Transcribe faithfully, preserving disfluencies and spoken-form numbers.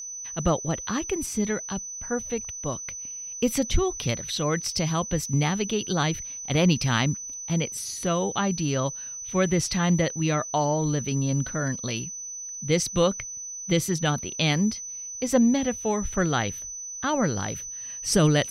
about what I consider a perfect book. It's a toolkit of sorts to help us navigate life at any time, and it's so ideal for this time that we are all living in currently. This book, This Is Not the End, is a metaphor for life, our life. So let's